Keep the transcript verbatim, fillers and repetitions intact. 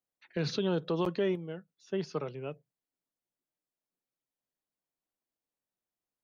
El sueño de todo gamer se hizo realidad.